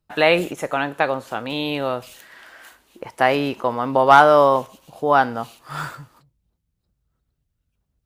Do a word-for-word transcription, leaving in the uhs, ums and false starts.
Play y se conecta con sus amigos y está ahí como embobado jugando.